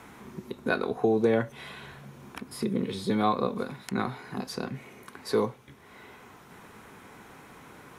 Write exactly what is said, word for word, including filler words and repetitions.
that little hole there. Let's see if we can just zoom out a little bit. No, that's it. Um, so